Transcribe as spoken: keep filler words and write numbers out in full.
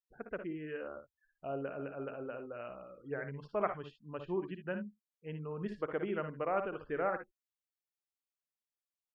حتى في ال ال ال ال ال يعني مصطلح مش مشهور جدا انه نسبه كبيره من براءات الاختراع